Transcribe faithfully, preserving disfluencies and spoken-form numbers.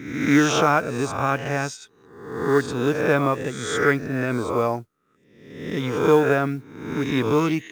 earshot of this podcast, Lord, to lift them up, that you strengthen them as well, that you fill them with the ability